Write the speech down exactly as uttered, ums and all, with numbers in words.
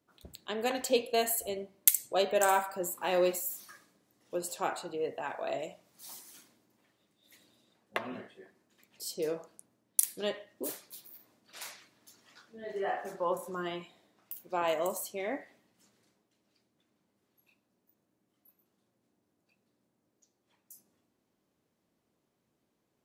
I'm going to take this and wipe it off because I always was taught to do it that way. One or two? Two. I'm going to, I'm going to do that for both my vials here.